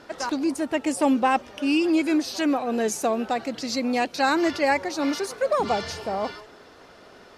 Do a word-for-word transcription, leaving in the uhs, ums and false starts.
Tu widzę, takie są babki, nie wiem z czym one są, takie czy ziemniaczane, czy jakaś, no muszę spróbować to.